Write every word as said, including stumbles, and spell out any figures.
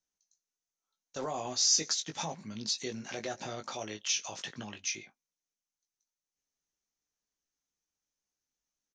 There are six departments in Agappa College of Technology.